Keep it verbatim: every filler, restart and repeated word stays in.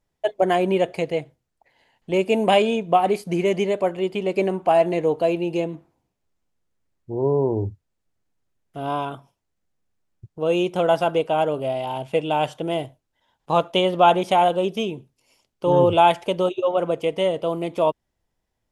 बना ही नहीं रखे थे। लेकिन भाई बारिश धीरे धीरे पड़ रही थी, लेकिन अंपायर ने रोका ही नहीं गेम। ओ। हाँ, वही थोड़ा सा बेकार हो गया यार फिर लास्ट में। बहुत तेज बारिश आ गई थी, तो हम्म। लास्ट के दो ही ओवर बचे थे तो उन्हें चौक